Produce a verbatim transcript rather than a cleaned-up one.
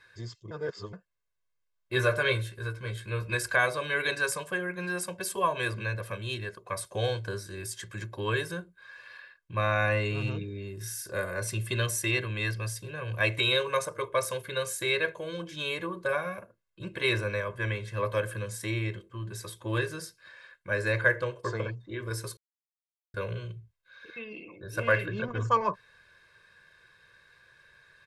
Exatamente, exatamente. No- nesse caso, a minha organização foi a organização pessoal mesmo, né? Da família, com as contas, esse tipo de coisa. Uhum. Mas, ah, assim, financeiro mesmo, assim, não. Aí tem a nossa preocupação financeira com o dinheiro da empresa, né? Obviamente, relatório financeiro, tudo, essas coisas. Mas é cartão Sim. corporativo, essas coisas. Então, E, essa parte foi e, e me tranquila. fala